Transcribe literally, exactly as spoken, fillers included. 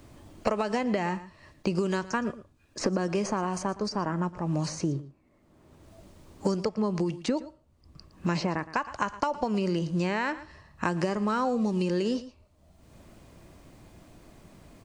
Propaganda digunakan sebagai salah satu sarana promosi untuk membujuk masyarakat atau pemilihnya agar mau memilih